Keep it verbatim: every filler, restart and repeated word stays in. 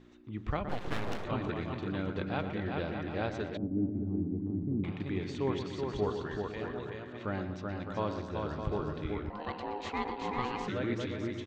You probably find it comforting to know that after your death, the assets you leave behind to be a source of support for your family, friends, and the causes that are important to you. Legacy reaches